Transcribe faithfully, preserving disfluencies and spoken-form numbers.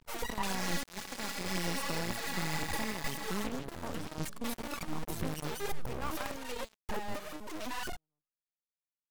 Not only